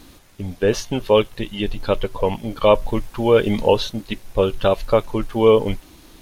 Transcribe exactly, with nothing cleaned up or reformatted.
Im Westen folgte ihr die Katakomben-Grabkultur, im Osten die Poltawka-Kultur und